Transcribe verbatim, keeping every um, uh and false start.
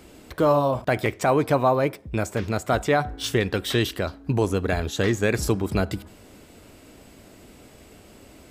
Tylko tak jak cały kawałek, następna stacja, Świętokrzyśka, bo zebrałem sześć zer subów na TikToku.